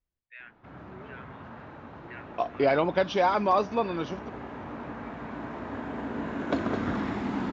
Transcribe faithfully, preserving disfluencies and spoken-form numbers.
آه، يعني هو ما كانش اعمى اصلا، انا شفت.